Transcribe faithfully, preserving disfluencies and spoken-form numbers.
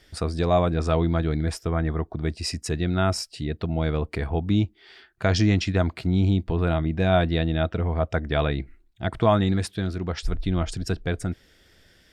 sa vzdelávať a zaujímať o investovanie v roku dvetisícsedemnásť. Je to moje veľké hobby. Každý deň čítam knihy, pozerám videá, dianie na trhoch a tak ďalej. Aktuálne investujem zhruba štvrtinu až tridsať percent